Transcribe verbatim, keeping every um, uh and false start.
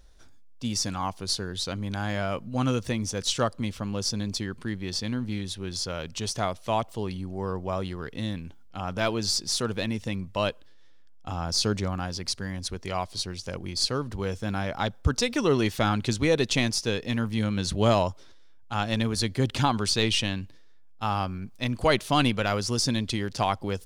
decent officers. I mean, I uh, one of the things that struck me from listening to your previous interviews was uh, just how thoughtful you were while you were in. Uh, that was sort of anything but uh, Sergio and I's experience with the officers that we served with. And I, I particularly found, because we had a chance to interview him as well, uh, and it was a good conversation um, and quite funny, but I was listening to your talk with